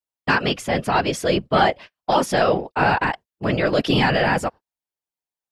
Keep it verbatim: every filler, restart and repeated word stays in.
that makes sense, obviously, but also uh, when you're looking at it as a